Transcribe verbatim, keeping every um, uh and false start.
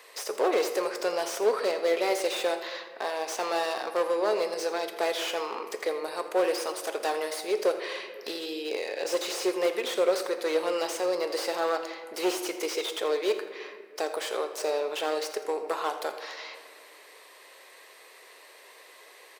з тобою і з тими, хто нас слухає. Виявляється, що е, саме Вавилон і називають першим таким мегаполісом стародавнього світу, і за часів найбільшого розквіту його населення досягало двісті тисяч чоловік, також це вважалось типу багато.